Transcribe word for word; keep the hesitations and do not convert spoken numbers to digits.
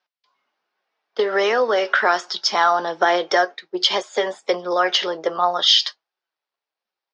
The railway crossed the town on a viaduct which has since been largely demolished.